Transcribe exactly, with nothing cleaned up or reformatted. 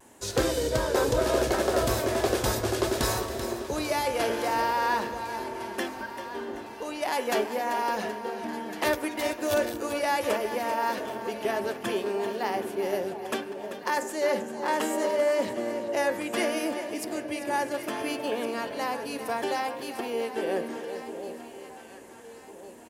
Ooh yeah yeah yeah. Ooh yeah yeah yeah. Every day good. Ooh yeah yeah yeah. Because of being alive, yeah. I say, I say, every day it's good because of being. I like it, I like it, yeah.